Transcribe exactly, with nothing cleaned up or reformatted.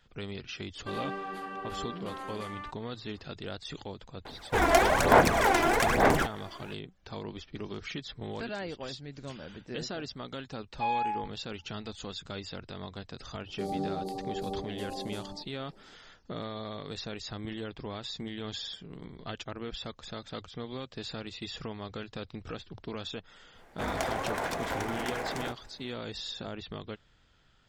პრემიერი შეიცვალა. აბსოლუტურად ყველა მიდგომა ძირითადი რაც იყო, თქვათ, ამ ახალი მთავრობის პირობებშიც მომავალი. რა იყო ეს მიდგომები? ეს არის მაგალითად მთავარი რომ ეს არის ჯანდაცვაზე გაიზარდა მაგალითად ხარჯები და თითქმის ოთხ მილიარდს მიაღწია. ეს არის სამი მილიარდი რვაასი მილიონს აჭარბებს საგრძნობლად. ეს არის ის რომ მაგალითად ინფრასტრუქტურაზე ხარჯები ოთხ მილიარდს მიაღწია. ეს არის მაგალითად